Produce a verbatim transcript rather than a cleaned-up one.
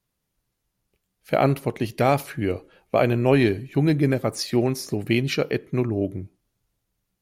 Verantwortlich dafür war eine neue, junge Generation slowenischer Ethnologen.